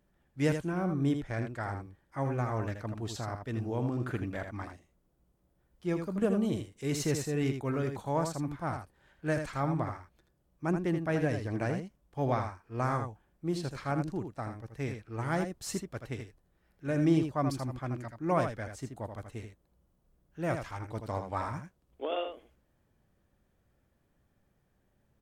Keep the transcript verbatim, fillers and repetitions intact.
เวียดนามมีแผนการเอาลาวและกัมพูชาเป็นหัวเมืองขึ้นแบบใหม่เกี่ยวกับเรื่องนี้เอเชียเสรีก็เลยขอสัมภาษณ์และถามว่ามันเป็นไปได้อย่างไรเพราะว่าลาวมีสถานทูตต่างประเทศหลายสิบประเทศและมีความสัมพันธ์กับหนึ่งร้อยแปดสิบกว่าประเทศแล้วท่านก็ตอบว่า Well